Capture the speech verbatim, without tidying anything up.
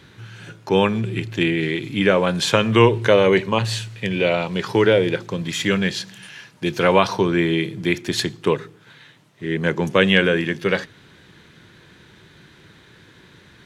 con este, ir avanzando cada vez más en la mejora de las condiciones de trabajo de, de este sector. Eh, me acompaña la directora